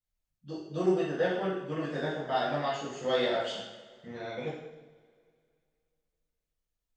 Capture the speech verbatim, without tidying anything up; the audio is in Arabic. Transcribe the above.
د- دوره بيتداخل دوره بيتداخل مع امام عاشور شويه قفشه. أنا بحب